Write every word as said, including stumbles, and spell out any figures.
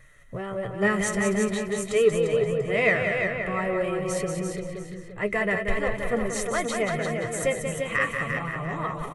Well, at last I reached the stable, and there, by way of salute, I got a peck from the sledgehammer that sent me half a mile off.